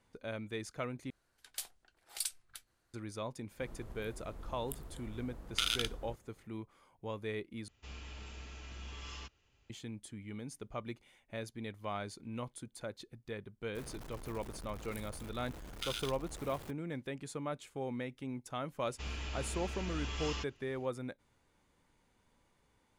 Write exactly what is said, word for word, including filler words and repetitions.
Um, there's currently, as a result, infected birds are culled to limit the spread of the flu while there is to humans. The public has been advised not to touch dead birds. Doctor Roberts now joining us on the line. Doctor Roberts, good afternoon, and thank you so much for making time for us. I saw from a report that there was an